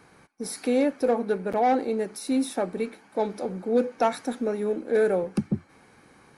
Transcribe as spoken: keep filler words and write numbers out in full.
De skea troch de brân yn de tsjizefabryk komt op goed tachtich miljoen euro.